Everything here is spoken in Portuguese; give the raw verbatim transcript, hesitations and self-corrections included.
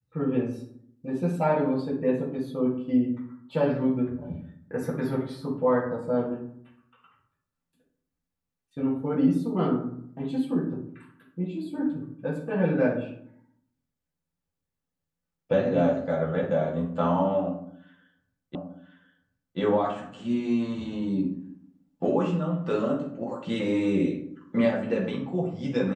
por vezes, necessário você ter essa pessoa que te ajuda, essa pessoa que te suporta, sabe? Se não for isso, mano, a gente surta. A gente surta. Essa é a realidade. Verdade, cara, verdade. Então, eu acho que hoje não tanto, porque minha vida é bem corrida, né?